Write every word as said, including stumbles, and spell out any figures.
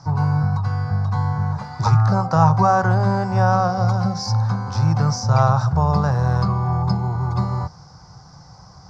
de cantar guaranias, de dançar bolero.